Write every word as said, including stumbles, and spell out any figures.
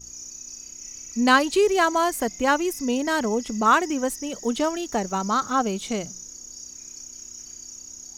નાઇજીરિયામાં સત્યાવીસ મેના રોજ બાળ દિવસની ઉજવણી કરવામાં આવે છે.